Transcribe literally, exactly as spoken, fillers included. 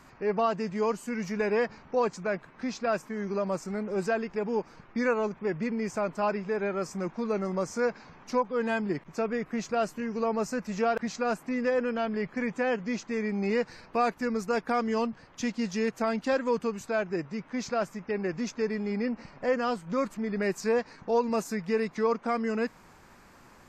e, vaat ediyor sürücülere. Bu açıdan kış lastiği uygulamasının özellikle bu bir Aralık ve bir Nisan tarihleri arasında kullanılması çok önemli. Tabii kış lastiği uygulaması ticari kış lastiğinde en önemli kriter diş derinliği. Baktığımızda kamyon, çekici, tanker ve otobüslerde kış lastiklerinde diş derinliğinin en az dört milimetre olması gerekiyor. Kamyonet